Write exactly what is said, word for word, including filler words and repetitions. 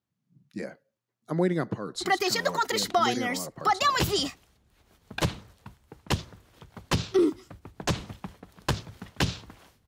Yeah. I'm waiting on parts. Protegido contra spoilers. Podemos ir.